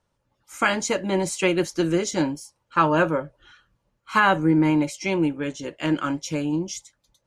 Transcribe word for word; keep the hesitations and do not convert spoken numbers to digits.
French administrative divisions, however, have remained extremely rigid and unchanged.